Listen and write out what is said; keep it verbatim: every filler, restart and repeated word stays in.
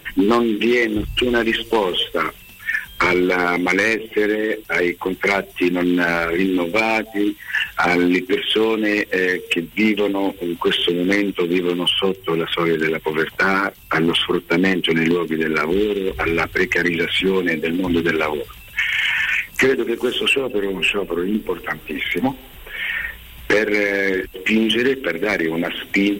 non vi è nessuna risposta al malessere, ai contratti non rinnovati, alle persone eh, che vivono in questo momento vivono sotto la soglia della povertà, allo sfruttamento nei luoghi del lavoro, alla precarizzazione del mondo del lavoro. Credo che questo sciopero è uno sciopero importantissimo per eh, spingere, per dare una spinta